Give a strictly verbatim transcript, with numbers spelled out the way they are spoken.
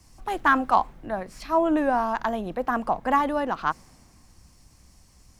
ไปตามเกาะเดี๋ยวเช่าเรืออะไรอย่างนี้ไปตามเกาะก็ได้ด้วยเหรอคะ